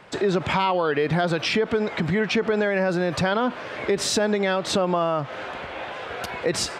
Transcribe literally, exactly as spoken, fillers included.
is a powered. It has a chip in, computer chip in there, and it has an antenna. It's sending out some. Uh, it's